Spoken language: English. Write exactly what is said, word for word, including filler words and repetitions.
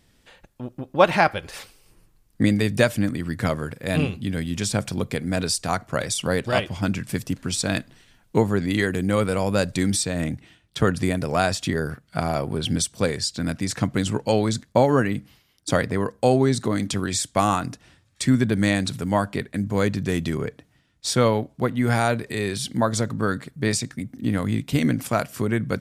What happened? I mean, they've definitely recovered. And, mm. you know, you just have to look at Meta's stock price, right? right? Up one hundred fifty percent over the year to know that all that doomsaying towards the end of last year uh, was misplaced, and that these companies were always already, sorry, they were always going to respond to the demands of the market. And boy, did they do it. So what you had is Mark Zuckerberg basically, you know, he came in flat-footed, but